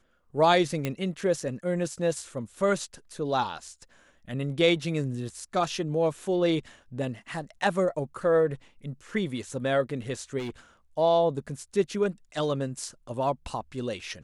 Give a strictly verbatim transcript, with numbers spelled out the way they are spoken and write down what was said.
rising in interest and earnestness from first to last, and engaging in the discussion more fully than had ever occurred in previous American history, all the constituent elements of our population.